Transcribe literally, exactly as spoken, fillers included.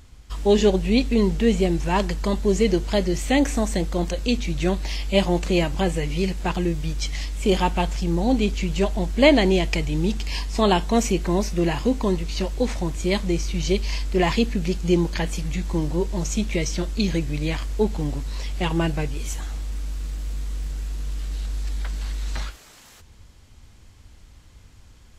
Aujourd'hui, une deuxième vague composée de près de cinq cent cinquante étudiants est rentrée à Brazzaville par le beach. Ces rapatriements d'étudiants en pleine année académique sont la conséquence de la reconduction aux frontières des sujets de la République démocratique du Congo en situation irrégulière au Congo. Herman Babiesa.